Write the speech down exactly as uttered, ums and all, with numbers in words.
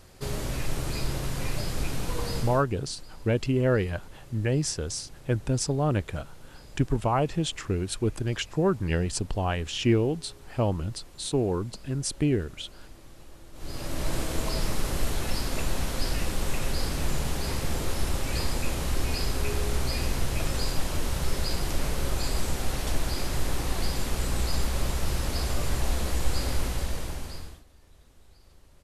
Margus, Retiaria, Nasus, and Thessalonica, to provide his troops with an extraordinary supply of shields, helmets, swords, and spears.